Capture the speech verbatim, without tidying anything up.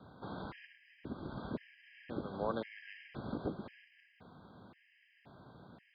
in the morning